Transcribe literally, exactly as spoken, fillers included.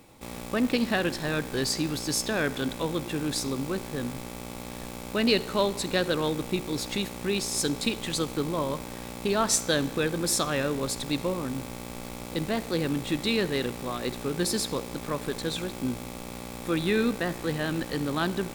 When King Herod heard this, he was disturbed, and all of Jerusalem with him. When he had called together all the people's chief priests and teachers of the law, he asked them where the Messiah was to be born. In Bethlehem in Judea, they replied, for this is what the prophet has written. For you, Bethlehem, in the land of